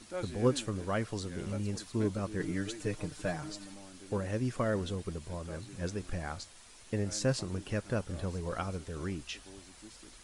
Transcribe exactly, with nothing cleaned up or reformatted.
The bullets from the rifles of the Indians flew about their ears thick and fast, for a heavy fire was opened upon them as they passed, and incessantly kept up until they were out of their reach.